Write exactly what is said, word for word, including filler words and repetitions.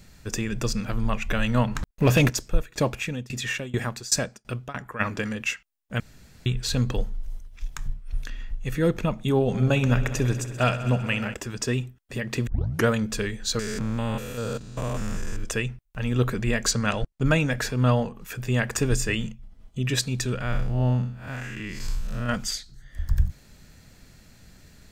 that doesn't have much going on. Well, I think it's a perfect opportunity to show you how to set a background image. And it's very simple. If you open up your main activity, uh, not main activity, the activity you're going to, so uh, activity, and you look at the X M L, the main X M L for the activity, you just need to add one, that's